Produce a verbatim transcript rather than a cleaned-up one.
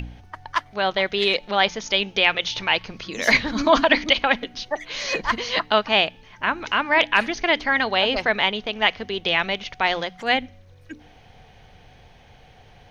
Will there be, will I sustain damage to my computer? Water damage. Okay, I'm I'm ready. I'm just gonna turn away okay. from anything that could be damaged by liquid.